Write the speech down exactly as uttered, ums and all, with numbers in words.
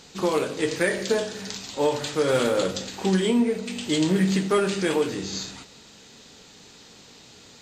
Called effect of uh, cooling in multiple sclerosis.